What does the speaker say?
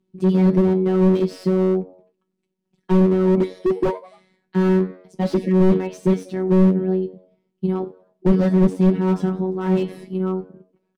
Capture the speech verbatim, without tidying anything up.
Deanna didn't know me, so I don't know. um, especially for me and my sister, we wouldn't really, you know, we lived in the same house our whole life, you know.